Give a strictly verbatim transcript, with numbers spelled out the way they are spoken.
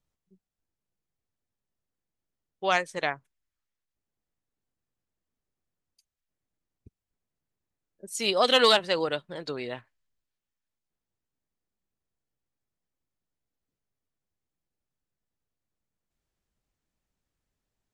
¿Cuál será? Sí, otro lugar seguro en tu vida.